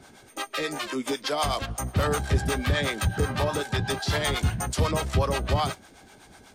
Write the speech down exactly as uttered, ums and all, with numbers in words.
and do your job. Bird is the name. Big baller did the chain. Torn off for the watt.